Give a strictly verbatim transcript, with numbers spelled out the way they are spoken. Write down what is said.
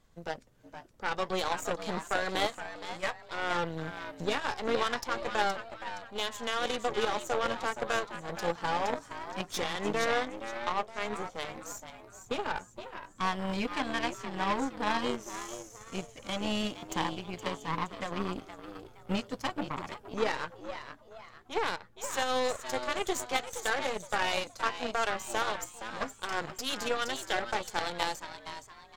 but, but probably also confirm it. Yep. Um, yeah, and we want to talk about nationality, but we also want to talk about mental health, gender, all kinds of things. Yeah. And you can let us know, guys, if any topic you guys have that we need to talk about it. Yeah. Yeah. So to kind of just get started by talking about ourselves, um, Dee, do you want to start by telling us